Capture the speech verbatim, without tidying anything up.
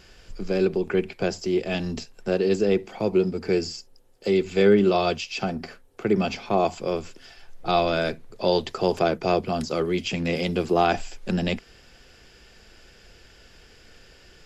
available grid capacity, and that is a problem because a very large chunk, pretty much half of our old coal-fired power plants are reaching their end of life in the next